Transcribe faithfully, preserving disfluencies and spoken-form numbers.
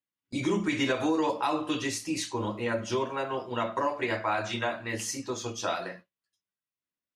I gruppi di lavoro autogestiscono e aggiornano una propria pagina nel sito sociale.